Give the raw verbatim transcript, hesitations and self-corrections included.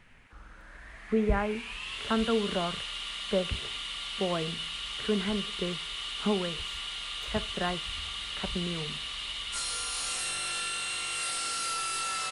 Hwyau, Llanddowror, Dull, Boen, Llwynhendy, Mhywys, Trefdraeth, Cadmiwm.